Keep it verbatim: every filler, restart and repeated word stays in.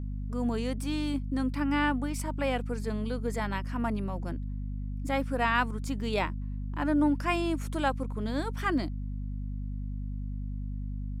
गोमोयो दि नोंथाङा बै साप्लायारफोरजों लोगो जाना खामानि मावगोन, जायफोरा आब्रुथि गैया आरो नंखाय फुथुलाफोरखौनो फानो।